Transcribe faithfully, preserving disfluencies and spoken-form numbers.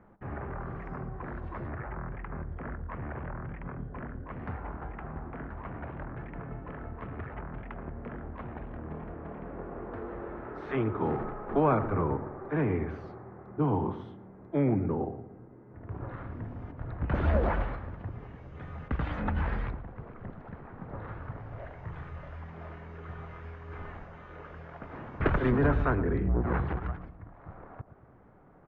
Cinco, cuatro, tres, dos, uno. Primera sangre.